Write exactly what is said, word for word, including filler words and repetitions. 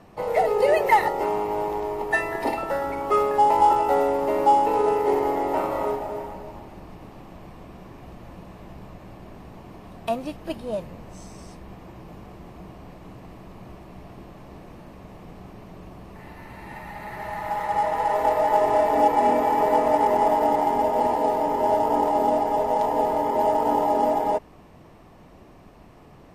Who's doing that? And it begins.